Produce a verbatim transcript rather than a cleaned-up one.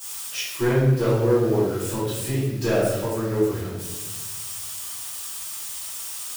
Grim Delaware border felt defeat and death hovering over him.